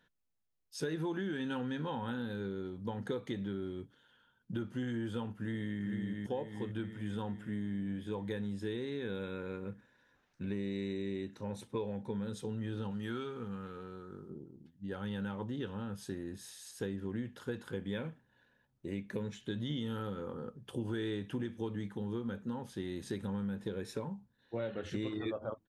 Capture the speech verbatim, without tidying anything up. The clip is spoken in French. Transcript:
Ça évolue énormément, hein. Euh, Bangkok est de, de plus en plus propre, de plus en plus organisé. Euh, les transports en commun sont de mieux en mieux. Euh, Il n'y a rien à redire, hein. C'est, ça évolue très très bien. Et comme je te dis, hein, euh, trouver tous les produits qu'on veut maintenant, c'est c'est quand même intéressant. Ouais, bah, je suppose que ça Et doit faire.